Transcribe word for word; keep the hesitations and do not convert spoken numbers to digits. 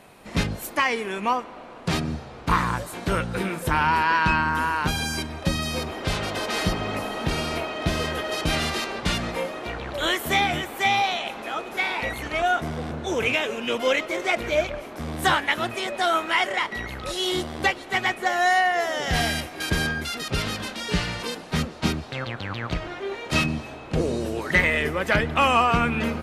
スタイルも抜群さ。うせえうせえ、のび太、それを俺がうぬぼれてるだって。そんなこと言うとお前らギッタギタだぞ。俺はジャイアン